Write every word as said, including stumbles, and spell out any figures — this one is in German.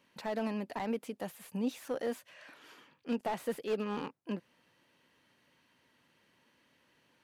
Entscheidungen mit einbezieht, dass es nicht so ist und dass es eben ein